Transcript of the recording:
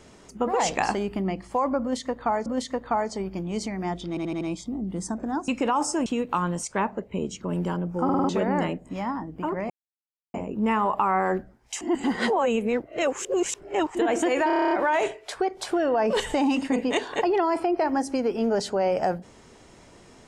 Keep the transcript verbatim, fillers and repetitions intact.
Babushka. Right. So you can make four babushka cards, babushka cards, or you can use your imagination and do something else. You could also cute on a scrapbook page going down a board, oh, sure. wouldn't they? Yeah, it'd be okay. great. Okay. Now our did I say that right? Twit-twoo, I think. You know, I think that must be the English way of